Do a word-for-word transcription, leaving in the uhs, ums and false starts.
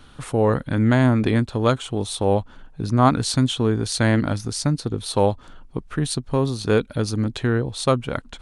Therefore, in man, the intellectual soul is not essentially the same as the sensitive soul, but presupposes it as a material subject.